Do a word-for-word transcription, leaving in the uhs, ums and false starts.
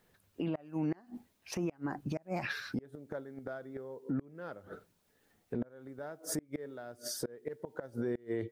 y la luna se llama Yareach. Y es un calendario lunar. En la realidad sigue las eh, épocas de